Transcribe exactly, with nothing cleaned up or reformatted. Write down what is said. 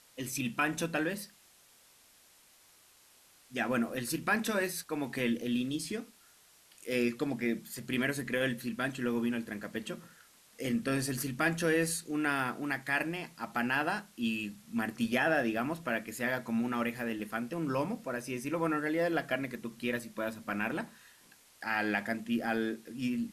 El silpancho, tal vez. Ya, bueno, el silpancho es como que el, el inicio. Eh, como que se- primero se creó el silpancho y luego vino el trancapecho. Entonces el silpancho es una, una carne apanada y martillada, digamos, para que se haga como una oreja de elefante, un lomo, por así decirlo. Bueno, en realidad es la carne que tú quieras y puedas apanarla a la cantidad,